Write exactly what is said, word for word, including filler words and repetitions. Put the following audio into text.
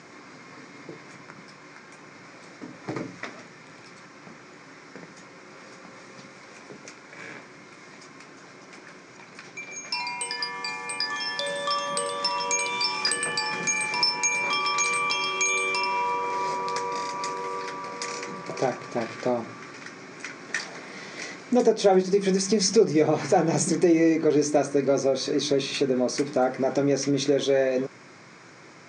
Tak, tak, to... No to trzeba być tutaj przede wszystkim w studio, a nas tutaj korzysta z tego sześć siedem osób, tak? Natomiast myślę, że